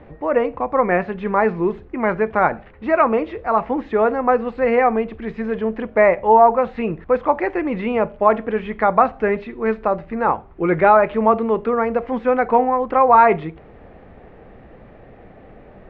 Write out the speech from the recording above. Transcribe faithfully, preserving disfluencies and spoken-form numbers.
porém com a promessa de mais luz e mais detalhes. Geralmente ela funciona, mas você realmente precisa de um tripé ou algo assim, pois qualquer tremidinha pode prejudicar bastante o resultado final. O legal é que o modo noturno ainda funciona com a ultra wide,